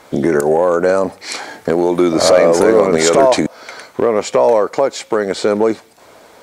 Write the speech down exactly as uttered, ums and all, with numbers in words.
Get our wire down, and we'll do the same uh, thing on the other two. We're going to install our clutch spring assembly.